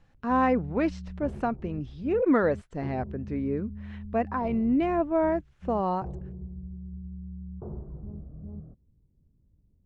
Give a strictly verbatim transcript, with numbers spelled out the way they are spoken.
I wished for something humorous to happen to you, but I never thought